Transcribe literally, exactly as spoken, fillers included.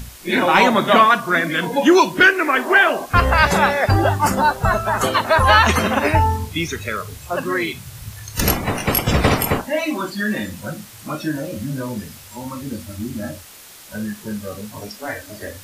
I am a god, Brandon. You will bend to my will! These are terrible. Agreed. Hey, what's your name? What? What's your name? You know me. Oh my goodness, have we met? I'm your twin brother. Oh, that's right. Okay.